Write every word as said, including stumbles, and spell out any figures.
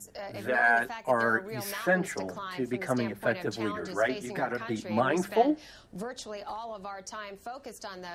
that are essential to becoming effective leaders, right? You've got to be mindful. Virtually all of our time focused on those.